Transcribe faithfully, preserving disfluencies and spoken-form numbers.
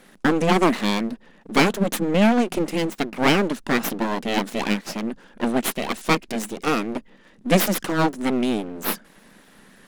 On the other hand, that which merely contains the ground of possibility of the action, of which the effect is the end, this is called the means.